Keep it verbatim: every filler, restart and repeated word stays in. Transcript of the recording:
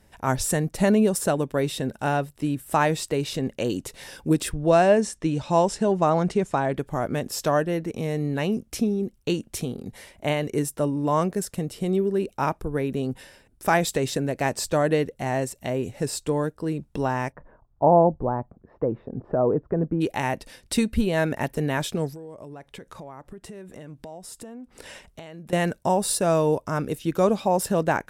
our centennial celebration of the Fire Station eight, which was the Halls Hill Volunteer Fire Department, started in nineteen eighteen and is the longest continually operating fire station that got started as a historically Black, all Black station. So it's going to be at two p.m. at the National Rural Electric Cooperative in Ballston. And then also, um, if you go to halls hill dot